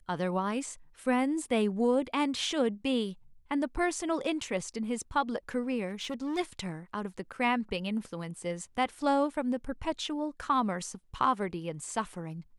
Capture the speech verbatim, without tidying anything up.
Otherwise, friends they would and should be, and the personal interest in his public career should lift her out of the cramping influences that flow from the perpetual commerce of poverty and suffering.